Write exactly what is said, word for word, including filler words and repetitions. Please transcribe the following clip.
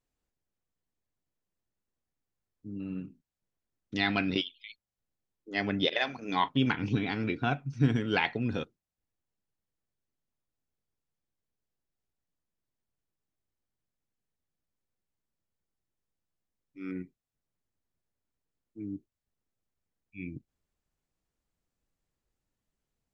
Ừm, nhà mình thì nhà mình dễ lắm, ngọt với mặn mình ăn được hết. Lạc cũng được. Ừm, ừm, ừm.